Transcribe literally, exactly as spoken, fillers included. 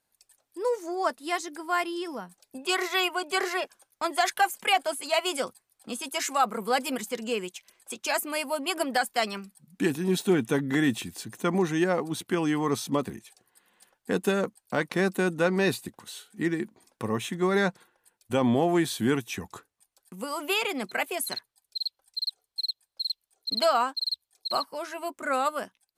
Ну вот, я же говорила. Держи его, держи. Он за шкаф спрятался, я видел. Несите швабру, Владимир Сергеевич. Сейчас мы его мигом достанем. Петя, не стоит так горячиться. К тому же я успел его рассмотреть. Это Акета доместикус, или, проще говоря, домовый сверчок. Вы уверены, профессор? Да, похоже, вы правы.